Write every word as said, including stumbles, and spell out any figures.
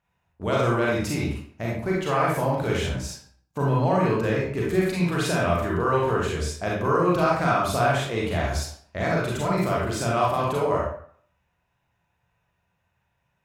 weather-ready teak, and quick-dry foam cushions. For Memorial Day, get fifteen percent off your Burrow purchase at burrow.com slash ACAST and up to twenty-five percent off outdoor.